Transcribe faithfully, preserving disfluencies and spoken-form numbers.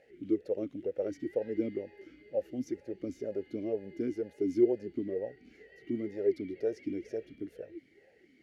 le doctorat qu'on préparait, ce qui est formidable en France, c'est que tu peux passer un doctorat ou une thèse, même si tu as zéro diplôme avant, tu trouves un directeur de thèse qui l'accepte, tu peux le faire.